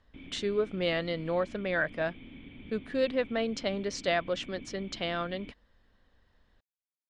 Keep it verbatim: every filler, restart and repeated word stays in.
Two of men in North America who could have maintained establishments in town and